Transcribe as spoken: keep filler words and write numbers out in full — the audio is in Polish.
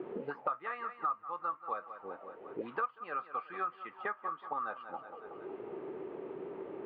wystawiając nad wodę płetwy, widocznie rozkoszując się ciepłem słonecznym.